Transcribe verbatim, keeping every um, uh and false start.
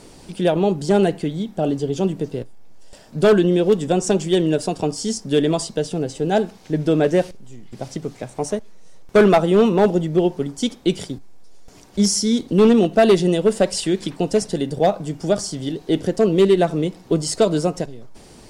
particulièrement bien accueilli par les dirigeants du P P F. Dans le numéro du vingt-cinq juillet mille neuf cent trente-six de l'Émancipation nationale, l'hebdomadaire du, du Parti populaire français, Paul Marion, membre du bureau politique, écrit « Ici, nous n'aimons pas les généreux factieux qui contestent les droits du pouvoir civil et prétendent mêler l'armée aux discordes intérieures.